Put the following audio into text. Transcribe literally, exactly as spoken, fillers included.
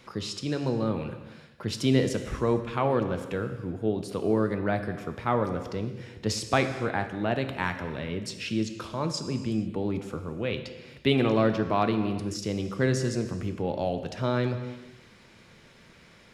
Christina Malone. Christina is a pro powerlifter who holds the Oregon record for powerlifting. Despite her athletic accolades, she is constantly being bullied for her weight. Being in a larger body means withstanding criticism from people all the time.